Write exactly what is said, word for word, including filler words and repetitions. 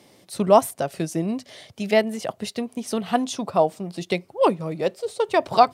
zu lost dafür sind, die werden sich auch bestimmt nicht so einen Handschuh kaufen und sich denken, oh ja, jetzt ist das ja praktisch.